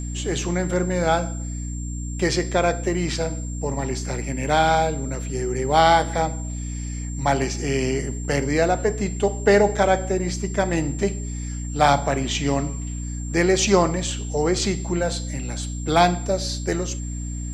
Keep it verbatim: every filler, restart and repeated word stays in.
Es una enfermedad que se caracteriza por malestar general, una fiebre baja, males, eh, pérdida del apetito, pero característicamente la aparición de lesiones o vesículas en las plantas de los pies